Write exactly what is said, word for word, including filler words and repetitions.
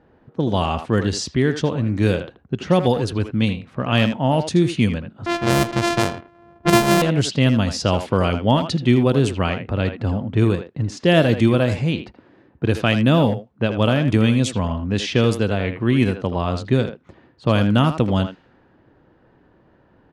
the law, for it is spiritual and good. The trouble is with me, for I am all too human. I understand myself, for I want to do what is right, but I don't do it. Instead, I do what I hate. But if I know that what I am doing is wrong, this shows that I agree that the law is good. So I am not the one